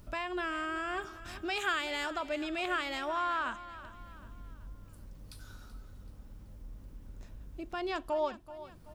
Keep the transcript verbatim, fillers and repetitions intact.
แป้งนะไม่หายแล้วต่อไปนี้ไม่หายแล้วว่าพี่ปั้นอย่าโกรธ